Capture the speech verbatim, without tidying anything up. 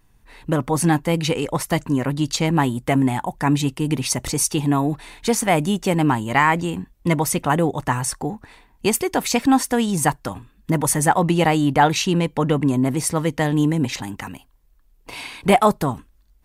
Byl poznatek, že i ostatní rodiče mají temné okamžiky, když se přistihnou, že své dítě nemají rádi, nebo si kladou otázku, jestli to všechno stojí za to, nebo se zaobírají dalšími podobně nevyslovitelnými myšlenkami. Jde o to,